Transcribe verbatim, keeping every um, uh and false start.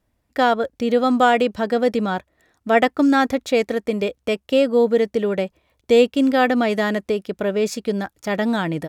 കാവ് തിരുവമ്പാടി ഭഗവതിമാർ വടക്കുംനാഥക്ഷേത്രത്തിന്റെ തെക്കേ ഗോപുരത്തിലൂടെ തേക്കിൻകാട് മൈതാനത്തേക്ക് പ്രവേശിക്കുന്ന ചടങ്ങാണിത്